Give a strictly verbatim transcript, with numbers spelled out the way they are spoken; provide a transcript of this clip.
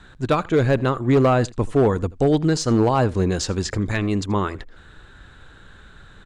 The doctor had not realized before the boldness and liveliness of his companion's mind.